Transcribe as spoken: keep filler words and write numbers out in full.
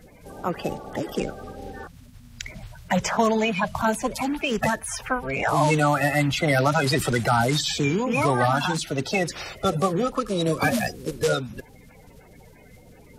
Okay, thank you. I totally have closet envy. That's for real. You know, and, and Shay, I love how you said for the guys too, yeah. Garages for the kids. But but real quickly, you know, I, I, the